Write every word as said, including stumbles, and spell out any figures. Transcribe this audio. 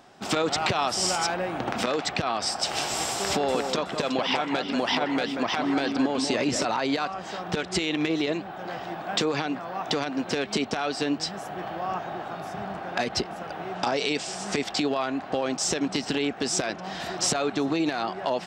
Vote cast. Vote cast for Doctor Mohammed Mohammed Mohammed Morsi Isa Al-Ayat. thirteen million two hundred thirty thousand. I E fifty-one point seven three percent. So the winner of